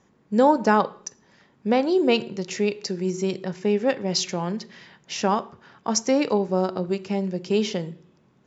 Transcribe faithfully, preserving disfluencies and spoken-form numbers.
No doubt many make the trip to visit a favourite restaurant shop or stay over a weekend vacation